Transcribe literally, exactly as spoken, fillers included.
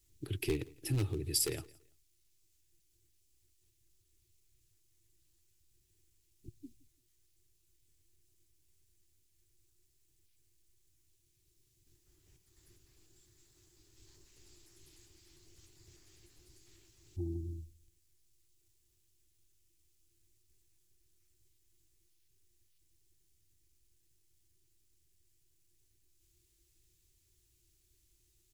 그렇게 생각하게 됐어요. 음.